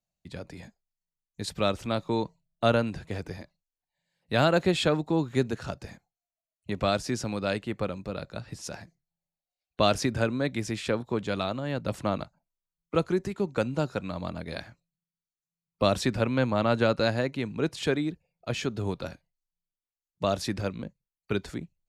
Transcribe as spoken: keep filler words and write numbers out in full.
کی جاتی ہے۔ اس پرارتھنا کو ارندھ کہتے ہیں۔ یہاں رکھے شو کو گدھ کھاتے ہیں۔ یہ پارسی سمودائے کی پرمپرا کا حصہ ہے۔ پارسی دھرم میں کسی شو کو جلانا یا دفنانا پرکرتی کو گندا کرنا مانا گیا ہے۔ پارسی دھرم میں مانا جاتا ہے کہ مرت شریر اشدھ ہوتا ہے۔ پارسی دھرم میں پرتھوی،